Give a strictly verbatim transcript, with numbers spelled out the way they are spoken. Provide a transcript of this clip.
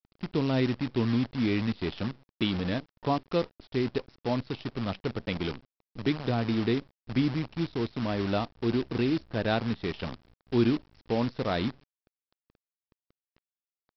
ആയിരത്തി തൊള്ളായിരത്തി തൊണ്ണൂറ്റിയേഴിന് ശേഷം ടീമിന് ക്വാക്കർ സ്റ്റേറ്റ് സ്പോൺസർഷിപ്പ് നഷ്ടപ്പെട്ടെങ്കിലും ബിഗ് ഡാഡിയുടെ ബി ബി ക്യു സോസുമായുള്ള ഒരു റേസ് കരാറിന് ശേഷം ഒരു സ്പോൺസറായി